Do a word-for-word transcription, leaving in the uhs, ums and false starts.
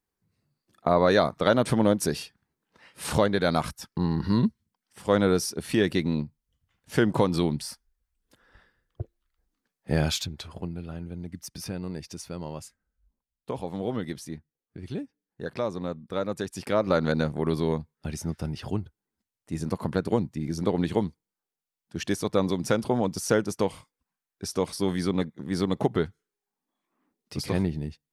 Aber ja, dreihundertfünfundneunzig. Freunde der Nacht. Mhm. Freunde des viereckigen Filmkonsums. Ja, stimmt. Runde Leinwände gibt es bisher noch nicht. Das wäre mal was. Doch, auf dem Rummel gibt es die. Wirklich? Ja klar, so eine dreihundertsechzig Grad Leinwände, wo du so... Aber die sind doch dann nicht rund. Die sind doch komplett rund. Die sind doch um dich rum. Du stehst doch dann so im Zentrum und das Zelt ist doch, ist doch so wie so eine, wie so eine Kuppel. Die kenne ich nicht.